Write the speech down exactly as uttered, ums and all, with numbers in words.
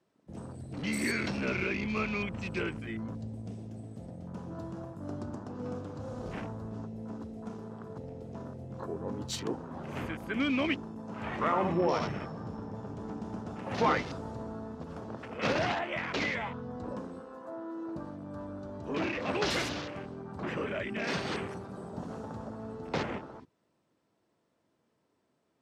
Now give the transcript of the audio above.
逃げるなら今のうちだぜ。この道を進むのみ。Round one. Fight. 暗いな。